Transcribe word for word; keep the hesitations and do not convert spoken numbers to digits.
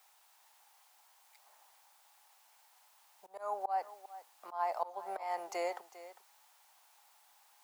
You know what my old man did?